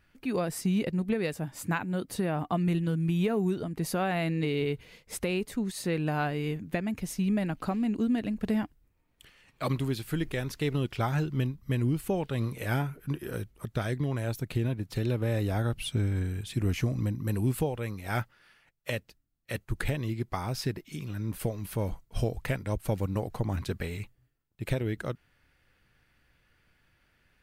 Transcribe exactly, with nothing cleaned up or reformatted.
giver at sige, at nu bliver vi altså snart nødt til at, at melde noget mere ud, om det så er en øh, status, eller øh, hvad man kan sige, men at komme med en udmelding på det her? Om du vil selvfølgelig gerne skabe noget klarhed, men, men udfordringen er, og der er ikke nogen af os, der kender detaljer, hvad er Jakobs øh, situation, men, men udfordringen er, at, at du kan ikke bare sætte en eller anden form for hård kant op for, hvornår kommer han tilbage. Det kan du ikke, og